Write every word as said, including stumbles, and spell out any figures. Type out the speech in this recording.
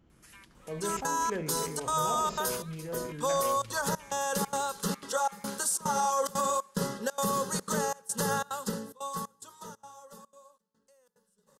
Well, there's some clearly saying was not the social media to hold your head up, drop the sorrow, no regrets now for tomorrow.